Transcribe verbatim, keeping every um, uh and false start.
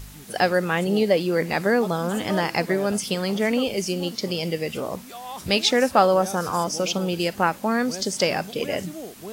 of reminding you that you are never alone and that everyone's healing journey is unique to the individual. Make sure to follow us on all social media platforms to stay updated.